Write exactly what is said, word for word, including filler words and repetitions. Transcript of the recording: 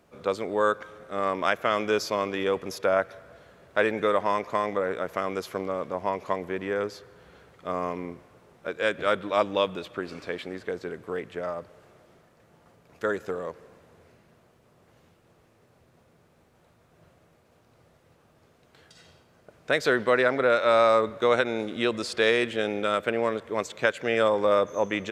It doesn't work. Um, I found this on the OpenStack. I didn't go to Hong Kong, but I, I found this from the, the Hong Kong videos. Um, I, I, I love this presentation. These guys did a great job. Very thorough. Thanks, everybody. I'm going to uh, go ahead and yield the stage, and uh, if anyone wants to catch me, I'll, uh, I'll be